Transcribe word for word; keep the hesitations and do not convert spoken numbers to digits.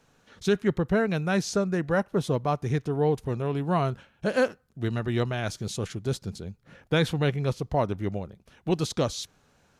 So if you're preparing a nice Sunday breakfast or about to hit the road for an early run, eh, eh, remember your mask and social distancing. Thanks for making us a part of your morning. We'll discuss